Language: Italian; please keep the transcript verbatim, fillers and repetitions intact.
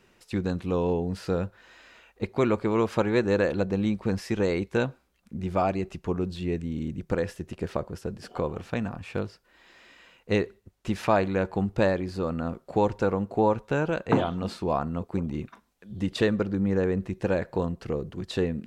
student loans, e quello che volevo farvi vedere è la delinquency rate di varie tipologie di, di prestiti che fa questa Discover Financials, e ti fa il comparison quarter on quarter e anno su anno, quindi dicembre duemilaventitré contro, dicembre,